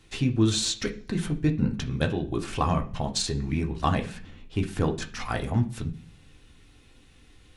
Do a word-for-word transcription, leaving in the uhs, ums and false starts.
He was strictly forbidden to meddle with flower pots in real life. He felt triumphant.